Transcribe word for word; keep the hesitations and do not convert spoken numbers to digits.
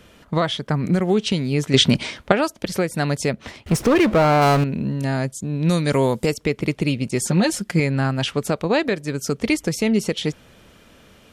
ваши там нравоучения излишние, пожалуйста, присылайте нам эти истории по номеру пять пять три три в виде смс и на наш WhatsApp и Viber девять ноль три сто семьдесят шесть